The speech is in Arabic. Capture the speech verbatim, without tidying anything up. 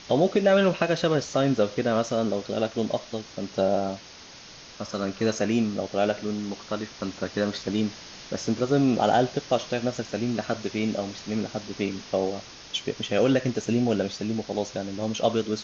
او ممكن نعملهم حاجه شبه الساينز او كده، مثلا لو طلع لك لون اخضر فانت مثلا كده سليم، لو طلع لك لون مختلف فانت كده مش سليم. بس انت لازم على الاقل تقطع عشان تعرف نفسك سليم لحد فين او مش سليم لحد فين. فهو مش بي... مش هيقول لك انت سليم ولا مش سليم وخلاص، يعني اللي هو مش ابيض واسود.